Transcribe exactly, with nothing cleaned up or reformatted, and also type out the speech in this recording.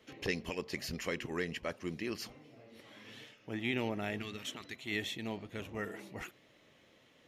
playing politics and try to arrange backroom deals. Well, you know, and I know that's not the case, you know, because we're we're